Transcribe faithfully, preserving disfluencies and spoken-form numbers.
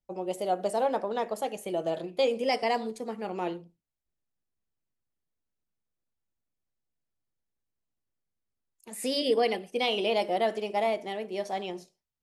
Como que se lo empezaron a poner una cosa que se lo derrite y tiene la cara mucho más normal. Sí, bueno, Cristina Aguilera, que ahora tiene cara de tener veintidós años.